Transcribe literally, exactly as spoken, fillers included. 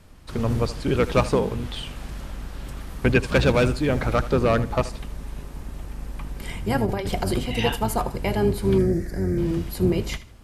genommen, was zu ihrer Klasse und ich würde jetzt frecherweise zu ihrem Charakter sagen, passt. Ja, wobei ich, also ich hätte jetzt Wasser auch eher dann zum, ähm, zum Mage